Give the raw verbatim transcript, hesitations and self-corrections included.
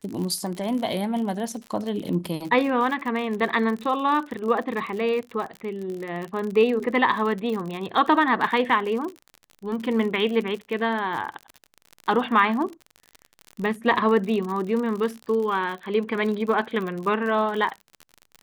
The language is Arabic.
تبقوا مستمتعين بأيام المدرسة بقدر الإمكان. ايوه وانا كمان، ده انا ان شاء الله في الوقت الرحلات وقت الفان داي وكده لا هوديهم، يعني اه طبعا هبقى خايفة عليهم، ممكن من بعيد لبعيد كده اروح معاهم، بس لا هوديهم هوديهم ينبسطوا، واخليهم كمان يجيبوا اكل من بره، لا